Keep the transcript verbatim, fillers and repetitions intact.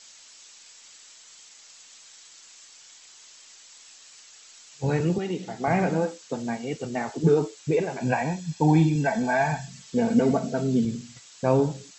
Ôi, lúc ấy thì thoải mái bạn ơi, tuần này ấy, tuần nào cũng được, miễn là bạn rảnh, tôi rảnh mà, giờ đâu bận tâm gì đâu.